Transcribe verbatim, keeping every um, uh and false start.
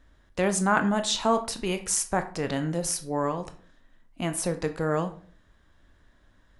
"There's not much help to be expected in this world," answered the girl.